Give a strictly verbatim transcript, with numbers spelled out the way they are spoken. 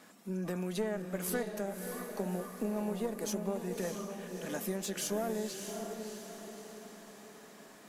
de muller perfecta como unha muller que só pode ter relacións sexuales